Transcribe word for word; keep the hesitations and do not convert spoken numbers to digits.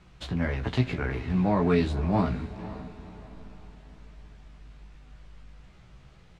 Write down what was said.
area, particularly in more ways than one.